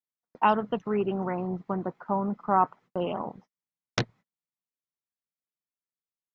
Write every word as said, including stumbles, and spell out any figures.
out of the breeding range when the cone crop fails.